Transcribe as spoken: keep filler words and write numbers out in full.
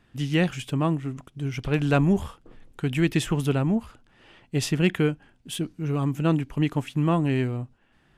D'hier, justement, je, de, je parlais de l'amour, que Dieu était source de l'amour. Et c'est vrai que, ce, en venant du premier confinement et, euh,